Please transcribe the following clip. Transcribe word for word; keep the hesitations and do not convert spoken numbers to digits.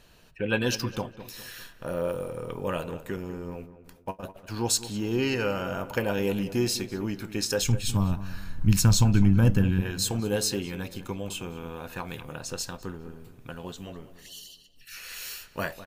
Tu as de la neige tout le temps. Euh, voilà, donc euh, on pourra toujours skier. Euh, après, la réalité, c'est que oui, toutes les stations qui sont à mille cinq cents, deux mille mètres, elles, elles sont menacées. Il y en a qui commencent euh, à fermer. Voilà, ça c'est un peu le, malheureusement le. Ouais,